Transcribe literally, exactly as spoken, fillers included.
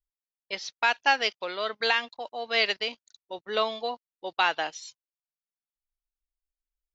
Espata de color blanco o verde, oblongo-ovadas.